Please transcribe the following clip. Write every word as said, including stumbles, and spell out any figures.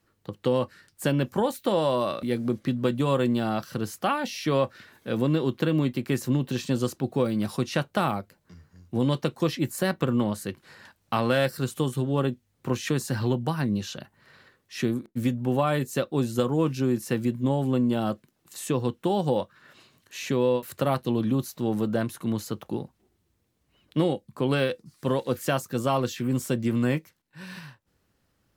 Тобто це не просто якби підбадьорення Христа, що вони отримують якесь внутрішнє заспокоєння. Хоча так, воно також і це приносить. Але Христос говорить про щось глобальніше, що відбувається, ось зароджується відновлення всього того, що втратило людство в Едемському садку. Ну, коли про Отця сказали, що він садівник,